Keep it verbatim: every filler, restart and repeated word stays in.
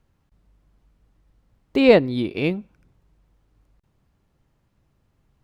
电影